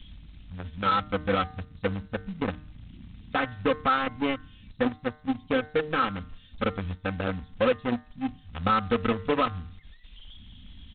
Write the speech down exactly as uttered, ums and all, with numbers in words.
Možná to byla sestřenice týra. Každopádně jsem se s ní chtěl seznámit, protože jsem velmi společenský a mám dobrou povahu.